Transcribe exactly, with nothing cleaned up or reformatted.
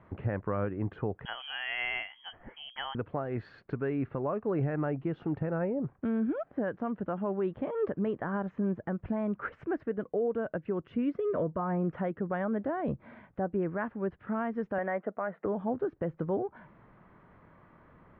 Camp Road in Torquay. The place to be for locally handmade gifts from ten a m. Mm-hmm. So it's on for the whole weekend. Meet the artisans and plan Christmas with an order of your choosing or buy in takeaway on the day. There'll be a raffle with prizes donated by stallholders, best of all.